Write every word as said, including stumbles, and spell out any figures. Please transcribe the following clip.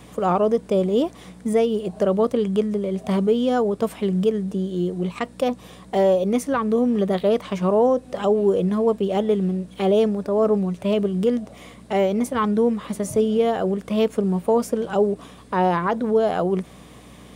في الأعراض التالية زي اضطرابات الجلد الالتهابية وطفح الجلد والحكة، آه الناس اللي عندهم لدغات حشرات أو إن هو بيقلل من آلام وتورم والتهاب الجلد، آه الناس اللي عندهم حساسية أو التهاب في المفاصل أو آه عدوى أو